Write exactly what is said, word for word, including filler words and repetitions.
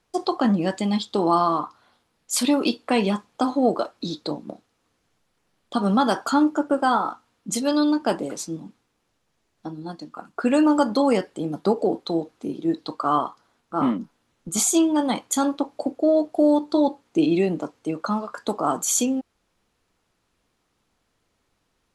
とか苦手な人はそれを一回やった方がいいと思う。多分まだ感覚が自分の中でそのあのなんていうかな、車がどうやって今どこを通っているとかが、うん、自信がない。ちゃんとここをこう通っているんだっていう感覚とか自信